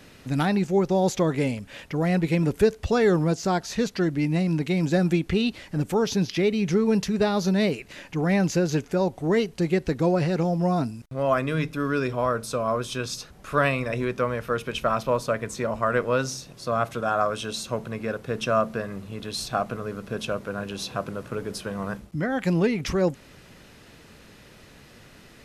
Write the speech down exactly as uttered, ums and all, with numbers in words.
The ninety-fourth All-Star Game. Duran became the fifth player in Red Sox history to be named the game's M V P and the first since J D Drew in two thousand eight. Duran says it felt great to get the go-ahead home run. Well, I knew he threw really hard, so I was just praying that he would throw me a first-pitch fastball so I could see how hard it was. So after that, I was just hoping to get a pitch up, and he just happened to leave a pitch up, and I just happened to put a good swing on it. American League trailed